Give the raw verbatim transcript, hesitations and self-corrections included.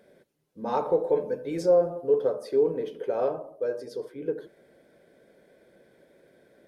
Marco kommt mit dieser Notation nicht klar, weil sie so viele